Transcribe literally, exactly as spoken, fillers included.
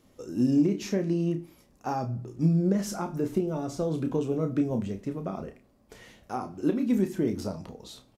literally uh, mess up the thing ourselves because we're not being objective about it. Uh, let me give you three examples.